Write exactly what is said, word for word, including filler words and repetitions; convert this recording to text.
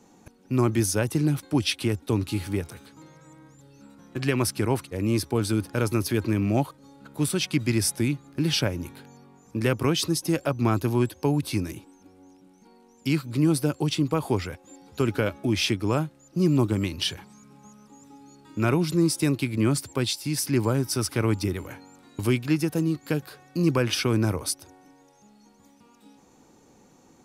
но обязательно в пучке тонких веток. Для маскировки они используют разноцветный мох, кусочки бересты, лишайник. Для прочности обматывают паутиной. Их гнезда очень похожи, только у щегла немного меньше. Наружные стенки гнезд почти сливаются с корой дерева. Выглядят они как небольшой нарост.